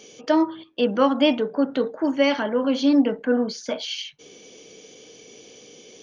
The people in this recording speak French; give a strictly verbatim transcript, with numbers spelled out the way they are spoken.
L'étang est bordé de coteaux couverts à l'origine de pelouses sèches.